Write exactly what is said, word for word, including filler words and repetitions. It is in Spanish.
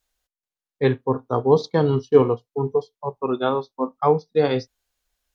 El portavoz que anunció los puntos otorgados por Austria es